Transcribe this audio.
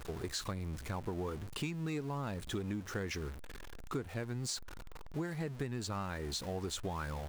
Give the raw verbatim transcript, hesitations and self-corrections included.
exclaimed Cowperwood, keenly alive to a new treasure. Good heavens! Where had been his eyes all this while?